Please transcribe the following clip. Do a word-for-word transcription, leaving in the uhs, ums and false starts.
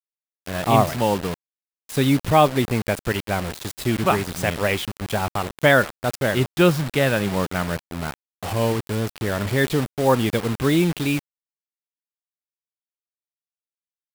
uh, in right. small dust. So you probably think that's pretty glamorous, just two degrees well, of separation from Jeff Allen. Fair enough, that's fair. It doesn't get any more glamorous than that. Oh, it does, Kieran. I'm here to inform you that when Brian Gleeson